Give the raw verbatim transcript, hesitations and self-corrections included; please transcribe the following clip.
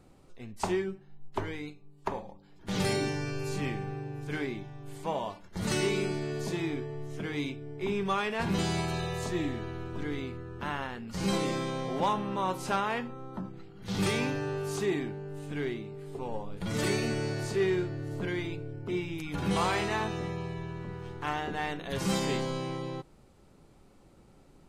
In two, three, four. G, two, three, four. G, two, three, E minor. Two, three, and two. One more time. G, two, three, four. G, two, three, E minor. And then a C.